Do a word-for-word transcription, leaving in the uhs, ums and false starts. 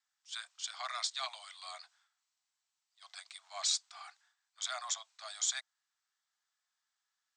Se, se haras jaloillaan jotenkin vastaan. No sehän osoittaa jo se...